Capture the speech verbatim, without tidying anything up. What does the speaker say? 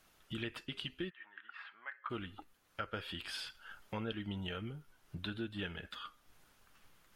Il est équipé d'une hélice McCauley à pas fixe, en aluminium, de de diamètre.